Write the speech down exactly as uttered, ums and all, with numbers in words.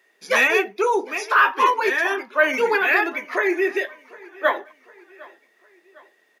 Man, dude, man, stop it, man. Crazy, you went up there looking crazy as hell. Bro.